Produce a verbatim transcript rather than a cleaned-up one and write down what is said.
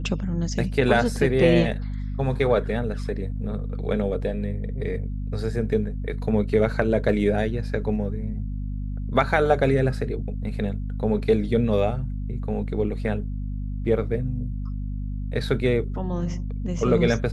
mucho para una Es serie. que Por la eso te serie, pedía. como que guatean la serie, ¿no? Bueno, guatean, eh, eh, no sé si entiende. Es como que bajan la calidad, ya sea como de. Bajan la calidad de la serie, po, en general. Como que el guión no da y como que por lo general pierden eso que, Como dec- por lo que la decimos.